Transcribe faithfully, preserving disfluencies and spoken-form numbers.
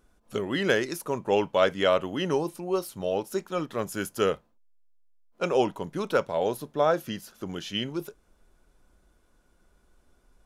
The relay is controlled by the Arduino through a small signal transistor. An old computer power supply feeds the machine with